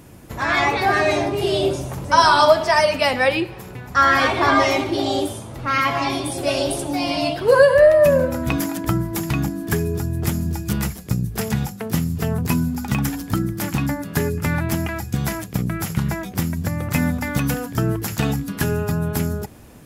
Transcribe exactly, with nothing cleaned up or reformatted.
I come in peace. Oh, we'll try it again. Ready? I come in peace. Happy Space Week. Woohoo!